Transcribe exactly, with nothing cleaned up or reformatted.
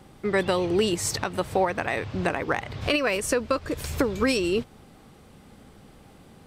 remember the least of the four that I that I read. Anyway, so book three